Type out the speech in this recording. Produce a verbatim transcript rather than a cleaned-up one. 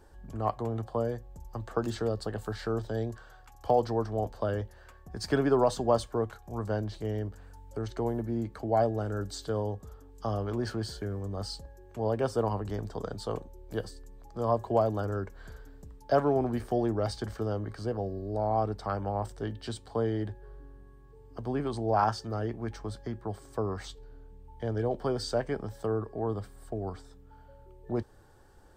not going to play. I'm pretty sure that's like a for sure thing. Paul George won't play. It's going to be the Russell Westbrook revenge game. There's going to be Kawhi Leonard still, um, at least we assume, unless, well, I guess they don't have a game till then. So, yes, they'll have Kawhi Leonard. Everyone will be fully rested for them because they have a lot of time off. They just played, I believe it was last night, which was April first. And they don't play the second, the third, or the fourth. Which